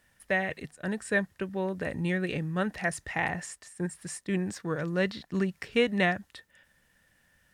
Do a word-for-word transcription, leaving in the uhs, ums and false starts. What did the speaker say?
that it's unacceptable that nearly a month has passed since the students were allegedly kidnapped